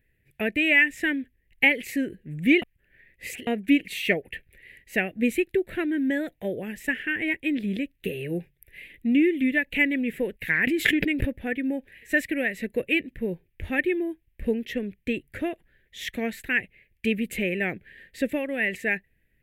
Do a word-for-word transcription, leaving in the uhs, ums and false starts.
Og det er som altid vildt og vildt sjovt. Så hvis ikke du er kommet med over, så har jeg en lille gave. Nye lytter kan nemlig få et gratis lytning på Podimo. Så skal du altså gå ind på podimo punktum d k skråstreg det vi taler om. Så får du altså